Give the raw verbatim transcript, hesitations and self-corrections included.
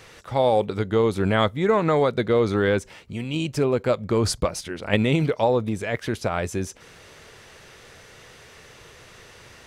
called the Gozer. Now, if you don't know what the Gozer is, you need to look up Ghostbusters. I named all of these exercises